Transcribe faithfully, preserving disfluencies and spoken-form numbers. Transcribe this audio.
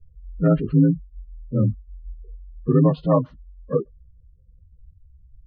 Naturally, yeah. But they must have, uh,